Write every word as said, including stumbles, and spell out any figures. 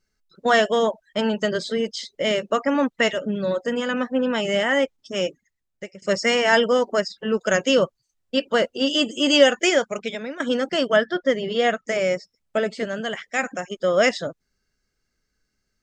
juego en Nintendo Switch eh, Pokémon, pero no tenía la más mínima idea de que, de que fuese algo pues lucrativo y pues y, y, y divertido, porque yo me imagino que igual tú te diviertes coleccionando las cartas y todo eso.